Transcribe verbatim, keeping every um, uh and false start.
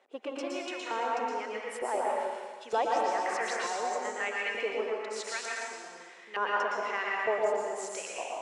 He continued to ride to the end of his life. He liked the exercise, and I think it would have distressed him not to have had horses in his stable.